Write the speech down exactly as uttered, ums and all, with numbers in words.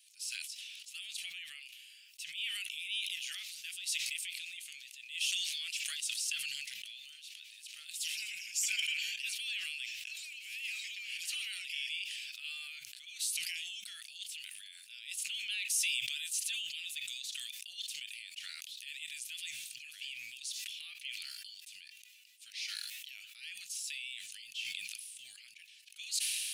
the sets. So that one's probably around, to me, around eighty. It dropped definitely significantly from its initial launch price of seven hundred dollars, but it's probably it's probably around like a little bit, yeah, a little bit. It's probably around okay. eighty. Uh, Ghost okay. Ogre Ultimate Rare. Now it's no Max C, but it's still one of the Ghost Girl Ultimate hand traps, and it is definitely one of the most popular Ultimate for sure. Yeah, I would say ranging in the four hundred. Ghost